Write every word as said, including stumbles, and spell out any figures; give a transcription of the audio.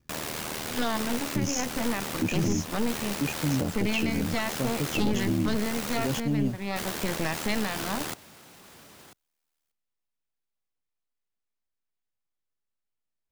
No, me gustaría cenar porque se supone que sería el yate y después del yate vendría lo que es la cena, ¿no?